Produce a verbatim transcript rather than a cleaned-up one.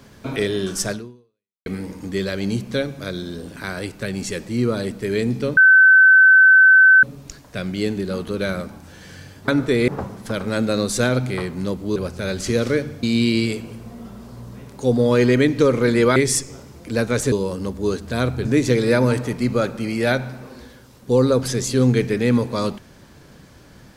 El saludo de la ministra al, a esta iniciativa, a este evento, también de la doctora Fernanda Nosar, que no pudo estar al cierre, y como elemento relevante es la trascendencia, no pudo estar, pertenencia que le damos a este tipo de actividad por la obsesión que tenemos cuando